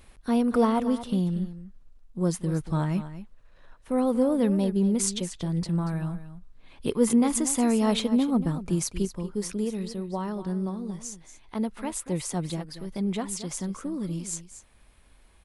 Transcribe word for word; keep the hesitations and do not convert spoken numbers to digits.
"I am glad we came," was the reply, "for although there may be mischief done tomorrow, it was necessary I should know about these people whose leaders are wild and lawless, and oppress their subjects with injustice and cruelties."